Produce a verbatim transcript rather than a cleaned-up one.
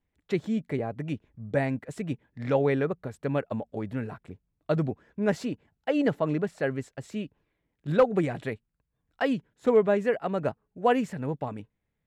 ꯆꯍꯤ ꯀꯌꯥꯗꯒꯤ ꯕꯦꯡꯛ ꯑꯁꯤꯒꯤ ꯂꯣꯌꯦꯜ ꯑꯣꯏꯕ ꯀꯁꯇꯃꯔ ꯑꯃ ꯑꯣꯏꯗꯨꯅ ꯂꯥꯛꯂꯤ, ꯑꯗꯨꯕꯨ ꯉꯁꯤ ꯑꯩꯅ ꯐꯪꯂꯤꯕ ꯁꯔꯚꯤꯁ ꯑꯁꯤ ꯂꯧꯕ ꯌꯥꯗ꯭ꯔꯦ! ꯑꯩ ꯁꯨꯄꯔꯚꯥꯏꯖꯔ ꯑꯃꯒ ꯋꯥꯔꯤ ꯁꯥꯅꯕ ꯄꯥꯝꯃꯤ!